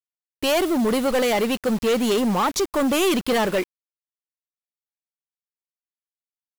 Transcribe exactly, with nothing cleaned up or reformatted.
தேர்வு முடிவுகளை அறிவிக்கும் தேதியை மாற்றிக்கொண்டே இருக்கிறார்கள்.